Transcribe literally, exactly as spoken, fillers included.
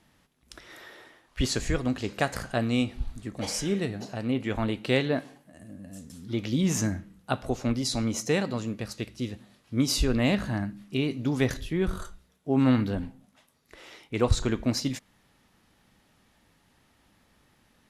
Puis ce furent donc les quatre années du Concile, années durant lesquelles euh, l'Église approfondit son mystère dans une perspective missionnaire et d'ouverture au monde. Et lorsque le Concile